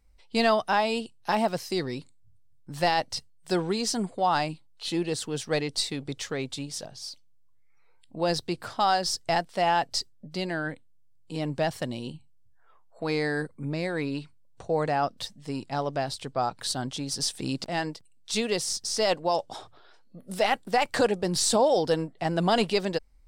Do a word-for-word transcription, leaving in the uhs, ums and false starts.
You know, I, I have a theory that the reason why Judas was ready to betray Jesus was because at that dinner in Bethany, where Mary poured out the alabaster box on Jesus' feet, and Judas said, well, that that could have been sold and, and the money given to